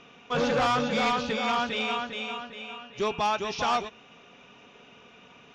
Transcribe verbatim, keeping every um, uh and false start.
मशराफी सियानी जो बादशाह